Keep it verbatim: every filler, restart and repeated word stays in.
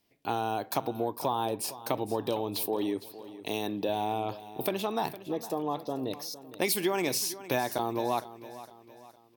uh, a couple more Clydes, a couple more Dolans for you. And uh, we'll finish on that next on Locked On Knicks. Thanks for joining us back on the Locked